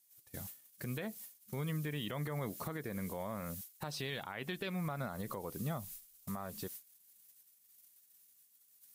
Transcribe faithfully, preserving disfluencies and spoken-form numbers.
같아요. 근데 부모님들이 이런 경우에 욱하게 되는 건 사실 아이들 때문만은 아닐 거거든요. 아마 이제